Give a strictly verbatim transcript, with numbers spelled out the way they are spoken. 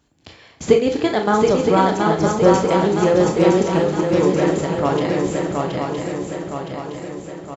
Significant amounts of grants are disbursed every year for various government programs and projects.